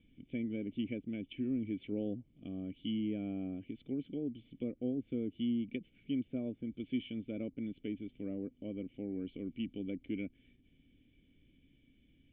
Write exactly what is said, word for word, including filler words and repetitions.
I think that he has matured in his role. Uh, he uh, he scores goals, but also he gets himself in positions that open spaces for our other forwards or people that could uh,